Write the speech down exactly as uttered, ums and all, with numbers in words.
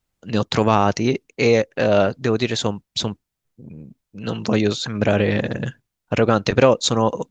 ne ho trovati e eh, devo dire, son, son- non voglio sembrare arrogante, però sono